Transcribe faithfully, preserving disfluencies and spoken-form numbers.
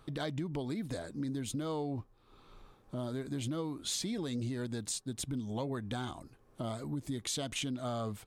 I do believe that. I mean, there's no uh, there, there's no ceiling here that's that's been lowered down, uh, with the exception of